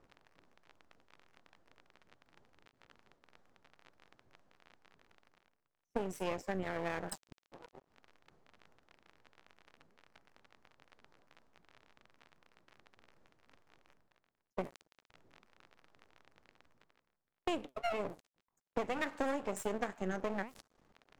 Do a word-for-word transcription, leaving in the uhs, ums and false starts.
Sí, sí, eso ni hablar. Sí. Sí, que, que tengas todo y que sientas que no tengas